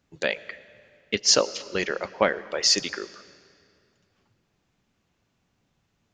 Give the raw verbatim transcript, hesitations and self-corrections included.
Bank, itself later acquired by Citigroup.